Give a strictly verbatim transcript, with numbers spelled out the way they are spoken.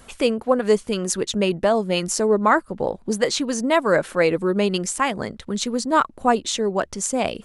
I think one of the things which made Belvane so remarkable was that she was never afraid of remaining silent when she was not quite sure what to say.